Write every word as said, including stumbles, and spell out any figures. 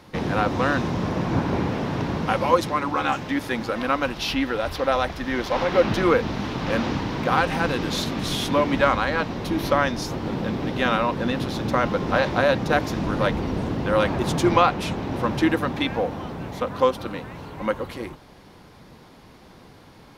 And I've learned, I've always wanted to run out and do things. I mean, I'm an achiever. That's what I like to do. So I'm going to go do it. And God had to just slow me down. I had two signs, and again, I don't, in the interest of time, but I, I had texts that were like, they're like, it's too much, from two different people so close to me. I'm like, okay,